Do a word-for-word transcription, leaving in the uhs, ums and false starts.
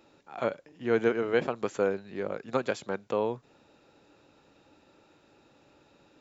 uh you're the you're a very fun person you're you're not judgemental